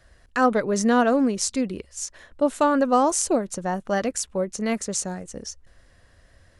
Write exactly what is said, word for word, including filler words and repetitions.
Albert was not only studious, but fond of all sorts of athletic sports and exercises.